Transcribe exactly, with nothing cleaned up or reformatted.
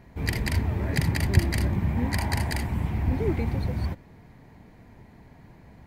Dito sa